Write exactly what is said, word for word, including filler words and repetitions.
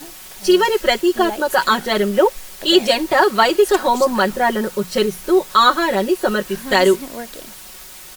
చివరి ప్రతీకాత్మక ఆచారంలో ఈ జంట వైదిక హోమం మంత్రాలను ఉచ్చరిస్తూ ఆహారాన్ని సమర్పిస్తారు.